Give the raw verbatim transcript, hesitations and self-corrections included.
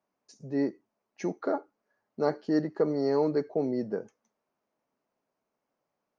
de tchuca naquele caminhão de comida.